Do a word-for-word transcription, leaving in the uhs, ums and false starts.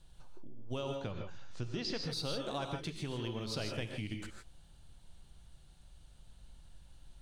Welcome. For this episode, I particularly want to say thank you to